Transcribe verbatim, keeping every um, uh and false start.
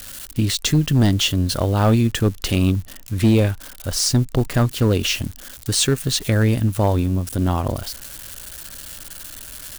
These two dimensions allow you to obtain, via a simple calculation, the surface area and volume of the Nautilus.